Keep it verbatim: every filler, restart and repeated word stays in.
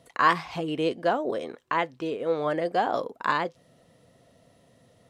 I hated going. I didn't want to go. I